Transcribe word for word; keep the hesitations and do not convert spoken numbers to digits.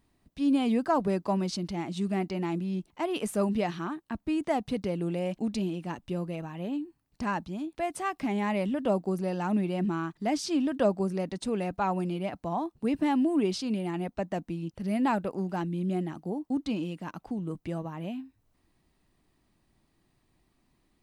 ပြည်နယ်ရွေးကောက်ပွဲကော်မရှင်ထံအယူခံတင်နိုင်ပြီးအဲ့ဒီအဆုံးဖြတ်ဟာအပြီးသက်ဖြစ်တယ်လို့လည်းဦးတင်အေးကပြောခဲ့ပါတယ်။ဒါအပြင်ပယ်ချခံရတဲ့လွှတ်တော်ကိုယ်စားလှယ်လောင်းတွေထဲမှာလက်ရှိလွှတ်တော်ကိုယ်စားလှယ်တချို့လည်းပါဝင်နေတဲ့အပေါ်ဝေဖန်မှုတွေရှိနေတာနဲ့ပတ်သက်ပြီးသတင်းတောက်တဦးကမေးမြန်းတာကိုဦးတင်အေးကအခုလိုပြောပါတယ်။